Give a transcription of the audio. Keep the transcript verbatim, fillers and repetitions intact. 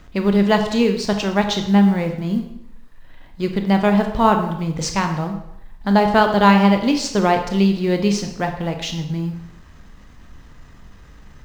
It would have left you such a wretched memory of me. You could never have pardoned me the scandal, and I felt that I had at least the right to leave you a decent recollection of me.